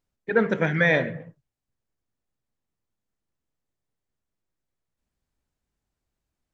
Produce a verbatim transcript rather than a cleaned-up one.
كده انت فهمان.